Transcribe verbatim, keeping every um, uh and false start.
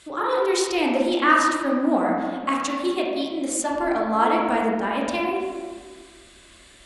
I understand that he asked for more after he had eaten the supper allotted by the dietary.